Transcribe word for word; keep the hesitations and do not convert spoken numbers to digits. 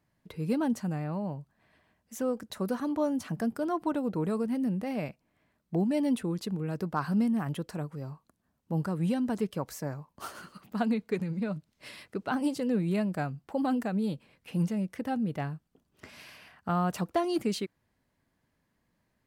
되게 많잖아요. 그래서 저도 한번 잠깐 끊어보려고 노력은 했는데 몸에는 좋을지 몰라도 마음에는 안 좋더라고요. 뭔가 위안받을 게 없어요. 빵을 끊으면 그 빵이 주는 위안감, 포만감이 굉장히 크답니다. 어, 적당히 드시고